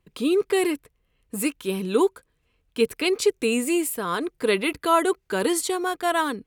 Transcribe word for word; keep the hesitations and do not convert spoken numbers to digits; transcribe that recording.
یقین کٔرتھ ز کٮ۪نٛہہ لوٗکھ کتھ کٔنۍ چھ تیزی سان کریڈٹ کارڈک قرض جمع کران۔